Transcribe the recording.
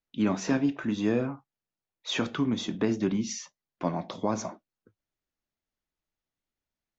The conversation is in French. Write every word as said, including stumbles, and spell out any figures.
Il en servit plusieurs, surtout Monsieur Bèze de Lys, pendant trois ans.